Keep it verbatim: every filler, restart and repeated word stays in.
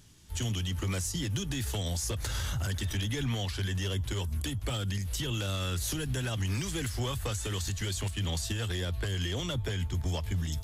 de diplomatie et de défense. Inquiétude également chez les directeurs d'EHPAD. Ils tirent la sonnette d'alarme une nouvelle fois face à leur situation financière et appellent et en appellent au pouvoir public.